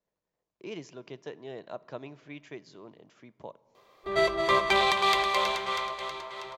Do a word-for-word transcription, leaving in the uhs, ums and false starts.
It is located near an upcoming free trade zone and free port.